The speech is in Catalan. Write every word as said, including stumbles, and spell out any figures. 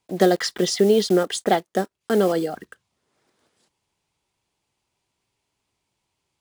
de l'expressionisme abstracte a Nova York.